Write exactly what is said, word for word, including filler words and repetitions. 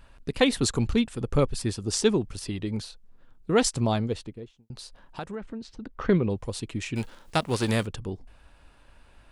The case was complete for the purposes of the civil proceedings. The rest of my investigations had reference to the criminal prosecution that was inevitable.